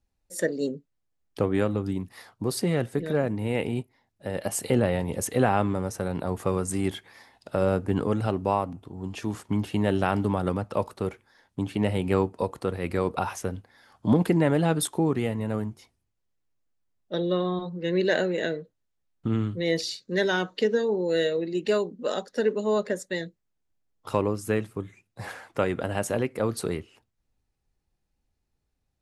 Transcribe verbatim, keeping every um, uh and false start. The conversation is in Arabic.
سليم. طب يلا بينا. بص، هي الفكرة يلا. ان هي ايه، آه، اسئلة يعني اسئلة عامة مثلا او فوازير. آه، بنقولها لبعض ونشوف مين فينا اللي عنده معلومات اكتر، مين فينا هيجاوب اكتر هيجاوب احسن. وممكن نعملها بسكور يعني انا وانتي. الله، جميلة قوي قوي. امم ماشي، نلعب كده و... واللي يجاوب أكتر يبقى هو كسبان. خلاص زي الفل. طيب انا هسألك اول سؤال.